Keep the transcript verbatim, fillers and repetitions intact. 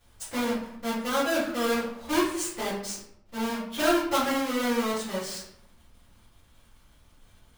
The father heard footsteps and jumped behind the notice.